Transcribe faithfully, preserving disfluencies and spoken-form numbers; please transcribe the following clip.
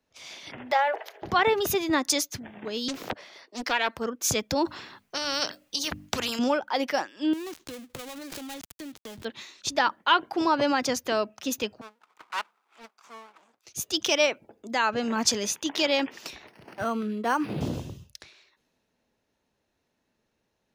Dar pare mi se din acest wave în care a apărut setul, uh, e primul, adică nu știu, probabil că mai sunt seturi. Și da, acum avem această chestie cu, cu stickere, da, avem acele stickere, um, da.